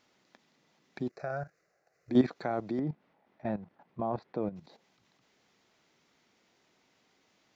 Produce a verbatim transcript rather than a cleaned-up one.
Pita, Beef Galbi and Minestrone